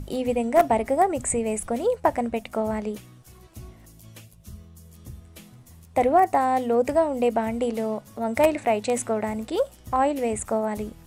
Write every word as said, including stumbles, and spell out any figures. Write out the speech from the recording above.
ఈ విధంగా బరకగా మిక్సీ వేసుకొని పక్కన పెట్టుకోవాలి. తరువాత లోతుగా ఉండే బాండీలో వంకాయలు ఫ్రై చేసుకోవడానికి ఆయిల్ వేసుకోవాలి.